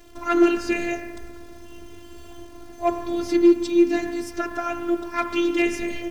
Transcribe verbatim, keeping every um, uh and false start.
अमल से और दूसरी चीज है जिसका ताल्लुक अकीदे से।